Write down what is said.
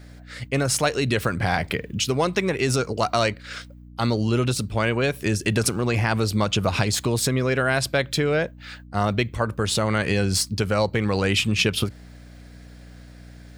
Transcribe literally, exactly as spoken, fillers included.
in a slightly different package. The one thing that is a, like I'm a little disappointed with is it doesn't really have as much of a high school simulator aspect to it. Uh, a big part of Persona is developing relationships with